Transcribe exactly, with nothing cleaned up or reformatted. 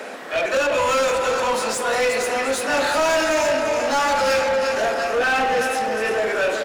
Когда бываю в таком состоянии, становлюсь нахальным, наглым, да, радость и так дальше.